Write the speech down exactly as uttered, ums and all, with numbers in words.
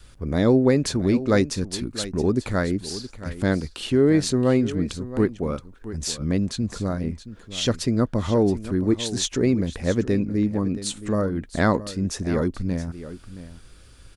When they all went a week later to explore the caves, they found a curious arrangement of brickwork and cement and clay, shutting up a hole through which the stream had evidently once flowed out into the open air.